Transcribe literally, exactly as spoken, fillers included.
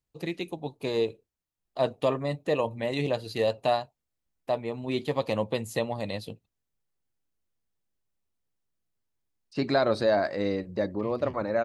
crítico porque actualmente los medios y la sociedad está también muy hecha para que no pensemos en eso. Sí, claro, o sea, eh, de alguna u otra manera